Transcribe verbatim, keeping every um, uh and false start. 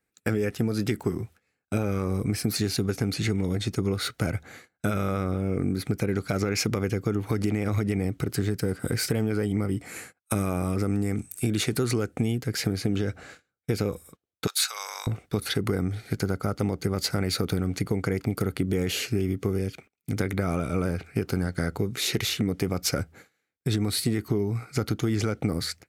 Evi, já ti moc děkuju. Uh, myslím si, že si vůbec nemusíš omlouvat, že to bylo super. Uh, my jsme tady dokázali se bavit jako hodiny a hodiny, protože to je extrémně zajímavý. A za mě, i když je to zletný, tak si myslím, že je to to, co potřebujeme. Je to taková ta motivace a nejsou to jenom ty konkrétní kroky, běž, dej výpověď a tak dále, ale je to nějaká jako širší motivace. Takže moc ti děkuju za tu tvoji vzletnost